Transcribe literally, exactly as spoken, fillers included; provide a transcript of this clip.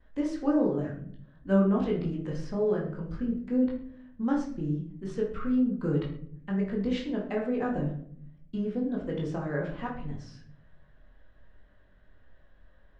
This will, then, though not indeed the sole and complete good, must be the supreme good, and the condition of every other, even of the desire of happiness.